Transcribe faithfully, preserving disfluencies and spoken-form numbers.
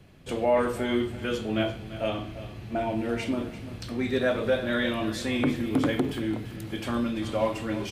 To water, food, visible net, uh, malnourishment. We did have a veterinarian on the scene who was able to determine these dogs were in the